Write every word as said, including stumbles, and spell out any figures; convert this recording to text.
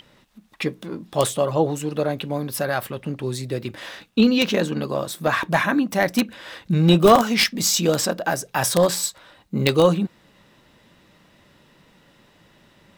که پاسدارها حضور دارن که ما اینو سر افلاطون توضیح دادیم. این یکی از اون نگاه است و به همین ترتیب نگاهش به سیاست از اساس نگاهی